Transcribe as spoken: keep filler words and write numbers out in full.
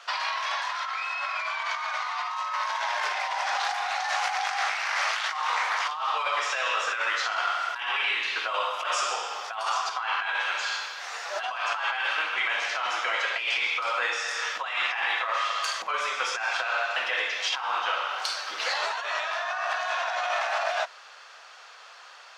Hard work assailed us at every turn, and we needed to develop flexible, balanced time management. And by time management, we meant in terms of going to eighteenth birthdays, playing Candy Crush, posing for Snapchat, and getting to Challenger.